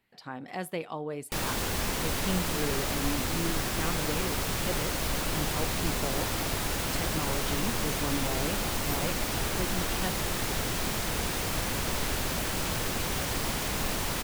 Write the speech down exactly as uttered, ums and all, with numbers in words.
time, as they always have. They came through and you found a way to pivot and help people. Technology was one way, right? But you kept